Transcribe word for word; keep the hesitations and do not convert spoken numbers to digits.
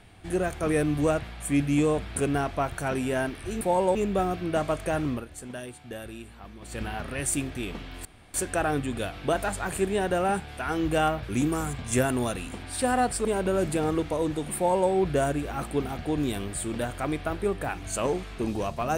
Segera kalian buat video kenapa kalian follow ingin banget mendapatkan merchandise dari Hamosena Racing Team. Sekarang juga batas akhirnya adalah tanggal lima Januari. Syarat selanjutnya adalah jangan lupa untuk follow dari akun-akun yang sudah kami tampilkan. So, tunggu apa lagi?